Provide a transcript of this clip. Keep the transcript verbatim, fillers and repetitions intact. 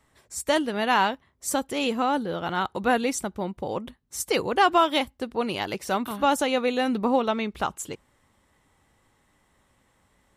Ställde mig där, satte i hörlurarna och började lyssna på en podd. Stod där bara rätt upp och ner liksom. Ja. Bara så jag ville ändå behålla min plats liksom.